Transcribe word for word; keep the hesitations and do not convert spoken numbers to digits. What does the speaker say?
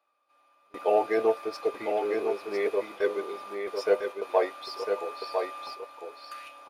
The organ of this cathedral is made of everything except the pipes, except the pipes, of course.